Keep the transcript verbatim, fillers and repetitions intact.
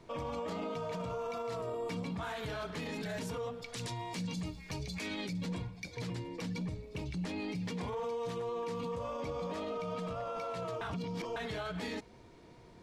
Oh, mind your business, oh. Oh, mind your business.